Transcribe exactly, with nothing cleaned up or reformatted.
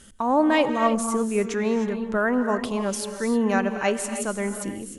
All night long Sylvia dreamed of burning volcanoes springing out of icy southern seas.